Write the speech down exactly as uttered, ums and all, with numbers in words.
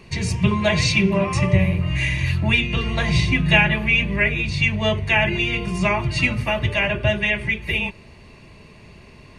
Just bless you on today. We bless you, God, and we raise you up, God. We exalt you, Father God, above everything.